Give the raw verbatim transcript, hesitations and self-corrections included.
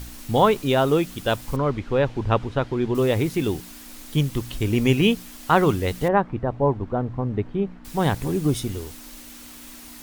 মই ইয়ালৈ কিতাপখনৰ বিষয়ে সোধা-পোছা কৰিবলৈ আহিছিলোঁ, কিন্তু খেলিমেলি আৰু লেতেৰা কিতাপৰ দোকানখন দেখি মই আঁতৰি গৈছিলোঁ।